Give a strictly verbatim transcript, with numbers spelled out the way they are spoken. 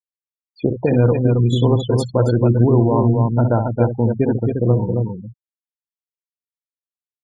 Si ottennero quindi solo tre squadre di due uomini adatte a compiere questo lavoro.